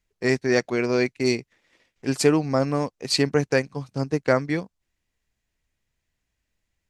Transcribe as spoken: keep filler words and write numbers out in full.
Estoy de acuerdo de que el ser humano siempre está en constante cambio